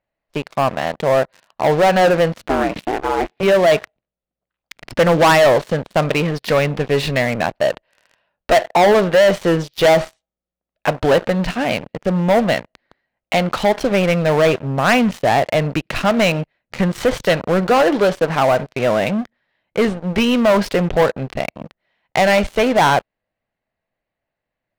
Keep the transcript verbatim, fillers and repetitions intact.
the comment, or I'll run out of inspiration, or I feel like it's been a while since somebody has joined the visionary method. But all of this is just a blip in time. It's a moment. And cultivating the right mindset and becoming consistent, regardless of how I'm feeling, is the most important thing. And I say that